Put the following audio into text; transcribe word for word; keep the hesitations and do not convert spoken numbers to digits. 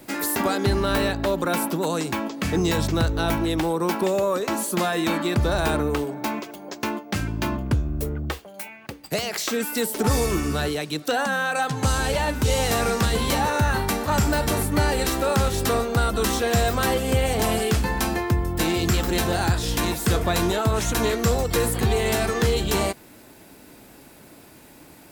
Вспоминая образ твой, нежно обниму рукой свою гитару. Эх, шестиструнная гитара моя верная, однако знаешь то, что на душе моей. Ты не предашь и все поймешь в минуты скверные.